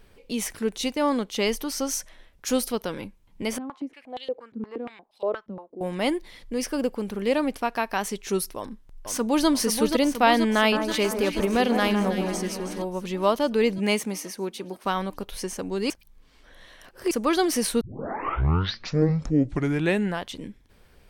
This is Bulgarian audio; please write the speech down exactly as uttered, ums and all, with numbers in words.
изключително често с чувствата ми. Не само, че исках нали, да контролирам хората около мен, но исках да контролирам и това как аз се чувствам. Събуждам се събуждам, сутрин, това е най-честия пример, най-много ми се е случвало в живота, дори днес ми се случи буквално като се събудих. Събуждам се сутрин по определен начин.